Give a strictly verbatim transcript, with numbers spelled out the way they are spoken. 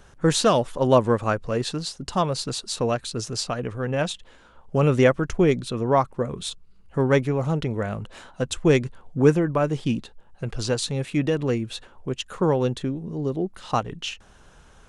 Herself a lover of high places, the Thomisus selects as the site of her nest one of the upper twigs of the rock rose, her regular hunting ground, a twig withered by the heat and possessing a few dead leaves which curl into a little cottage.